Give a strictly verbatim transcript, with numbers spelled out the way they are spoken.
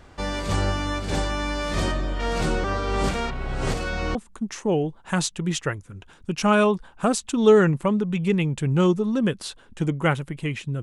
Self-control has to be strengthened. The child has to learn from the beginning to know the limits to the gratification of